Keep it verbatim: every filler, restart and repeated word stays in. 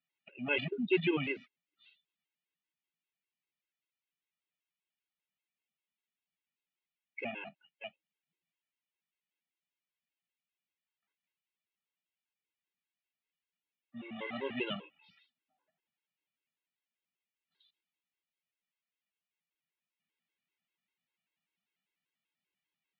Imagina no dia de hoje. Cara. Não, não ouvi não.